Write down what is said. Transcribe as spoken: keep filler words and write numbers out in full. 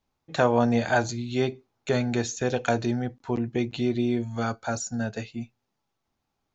میتوانی از یک گنگستر قدیمی پول بگیری و پس ندهی.